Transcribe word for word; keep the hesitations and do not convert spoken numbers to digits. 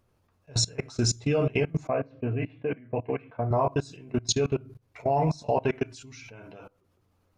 Es existieren ebenfalls Berichte über durch Cannabis induzierte tranceartige Zustände.